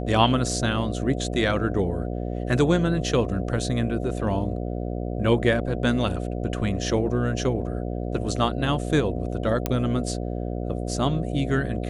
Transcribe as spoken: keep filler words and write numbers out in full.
The ominous sounds reached the outer door, and the women and children pressing into the throng. No gap had been left between shoulder and shoulder that was not now filled with the dark lineaments of some eager and